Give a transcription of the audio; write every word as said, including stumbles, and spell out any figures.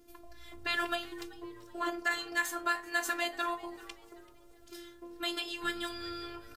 Pero may one time, nasa, nasa metro ko, may naiwan yung